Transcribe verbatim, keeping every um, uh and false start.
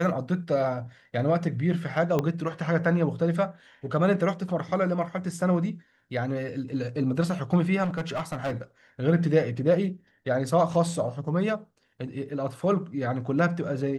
فعلا قضيت آه، يعني وقت كبير في حاجه، وجيت رحت حاجه تانية مختلفه. وكمان انت رحت في مرحله اللي هي مرحله الثانوي دي، يعني ال- ال- المدرسه الحكومي فيها ما كانتش احسن حاجه، غير ابتدائي. ابتدائي يعني سواء خاصه او حكوميه، ال- ال- الاطفال يعني كلها بتبقى زي